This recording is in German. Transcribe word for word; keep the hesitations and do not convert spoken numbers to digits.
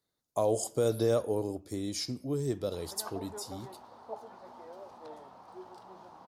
Auch bei der europäischen Urheberrechtspolitik